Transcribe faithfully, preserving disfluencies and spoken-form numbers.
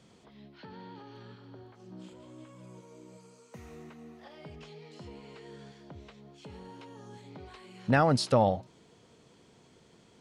Now install.